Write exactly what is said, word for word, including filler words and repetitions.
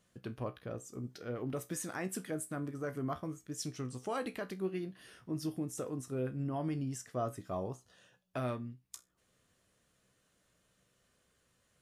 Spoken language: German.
mit dem Podcast. Und äh, um das bisschen einzugrenzen, haben wir gesagt, wir machen uns ein bisschen schon so vorher die Kategorien und suchen uns da unsere Nominees quasi raus. Ähm,